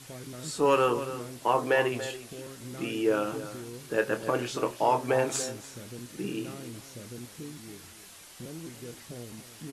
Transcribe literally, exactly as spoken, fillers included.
sort of augmenting the uh, that that plunger sort of augments the